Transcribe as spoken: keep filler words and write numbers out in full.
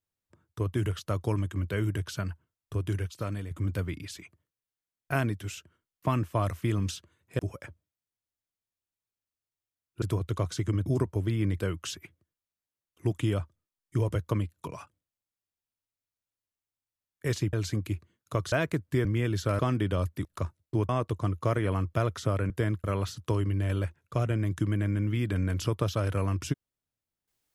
tuhatyhdeksänsataakolmekymmentäyhdeksän - tuhatyhdeksänsataaneljäkymmentäviisi. Äänitys Fanfare Films Puhe. tuhatkaksikymmentä Urpo Viini Töyksi. Lukija Juha-Pekka Mikkola. Esi Helsinki kaksi lääketien mielisairaan kandidaattikka tuo Aatokan Karjalan Pälksaaren Tenkralassa toimineelle kaksikymmentäviisi sotasairaalan psy